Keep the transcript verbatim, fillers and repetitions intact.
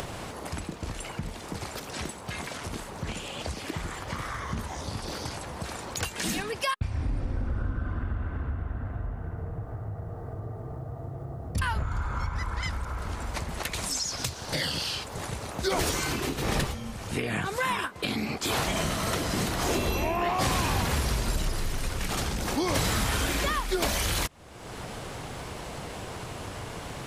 Here we go! There. I'm ready! Indeed.